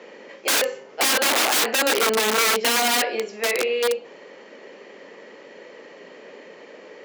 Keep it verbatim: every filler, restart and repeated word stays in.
Yes, uh, although in Malaysia is very